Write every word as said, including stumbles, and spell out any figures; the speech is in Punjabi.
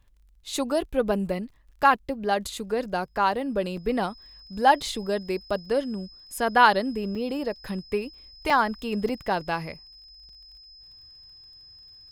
ਸ਼ੂਗਰ ਪ੍ਰਬੰਧਨ ਘੱਟ ਬਲੱਡ ਸ਼ੂਗਰ ਦਾ ਕਾਰਨ ਬਣੇ ਬਿਨਾਂ ਬਲੱਡ ਸ਼ੂਗਰ ਦੇ ਪੱਧਰ ਨੂੰ ਸਧਾਰਨ ਦੇ ਨੇੜੇ ਰੱਖਣ ਤੇ ਧਿਆਨ ਕੇਂਦ੍ਰਿਤ ਕਰਦਾ ਹੈ।